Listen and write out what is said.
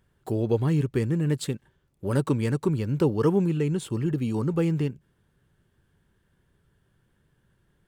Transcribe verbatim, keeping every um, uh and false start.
கோபமா இருப்பேன்னு நினைச்சேன், உனக்கும் எனக்கும் எந்த உறவும் இல்லைன்னு சொல்லிடுவியோன்னு பயந்தேன்.